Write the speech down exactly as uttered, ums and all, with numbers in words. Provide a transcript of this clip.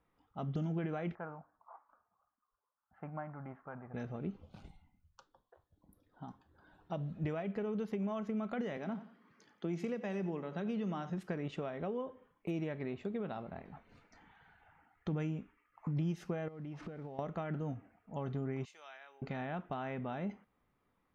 अब दोनों को डिवाइड कर दो, सिग्मा इंटू डी स्क्वायर दिख रहा है, सॉरी, हाँ, अब डिवाइड करोगे तो सिग्मा और सिग्मा कट जाएगा ना, तो इसीलिए पहले बोल रहा था कि जो मासेस का रेशियो आएगा वो एरिया के रेशियो के बराबर आएगा। तो भाई डी स्क्वायर और डी स्क्वायर को और काट दो, और जो रेशियो आया वो क्या आया, पाई बाय